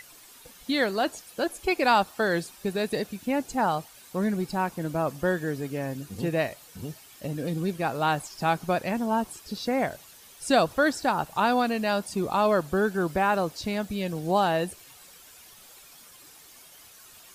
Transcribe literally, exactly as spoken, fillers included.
Here, let's let's kick it off first, because as if you can't tell, we're going to be talking about burgers again mm-hmm. today. Mm-hmm. And, and we've got lots to talk about and lots to share. So first off, I want to announce who our burger battle champion was.